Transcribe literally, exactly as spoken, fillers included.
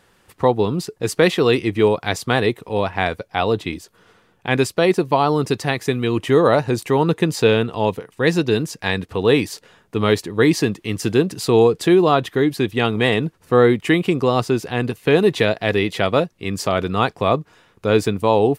problems, especially if you're asthmatic or have allergies. And a spate of violent attacks in Mildura has drawn the concern of residents and police. The most recent incident saw two large groups of young men throw drinking glasses and furniture at each other inside a nightclub. Those involved